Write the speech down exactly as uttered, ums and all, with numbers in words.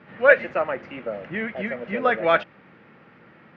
What? It's on my TiVo. You you you like watching?